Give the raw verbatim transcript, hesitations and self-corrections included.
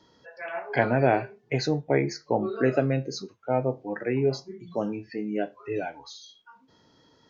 Canadá es un país completamente surcado por ríos y con infinidad de lagos.